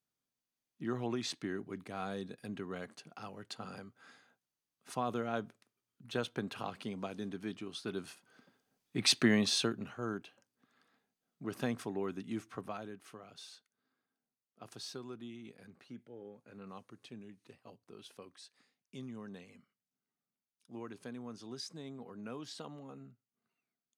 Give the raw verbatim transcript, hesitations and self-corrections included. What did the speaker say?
your Holy Spirit would guide and direct our time. Father, I've just been talking about individuals that have experienced certain hurt. We're thankful, Lord, that you've provided for us a facility and people and an opportunity to help those folks in your name. Lord, if anyone's listening or knows someone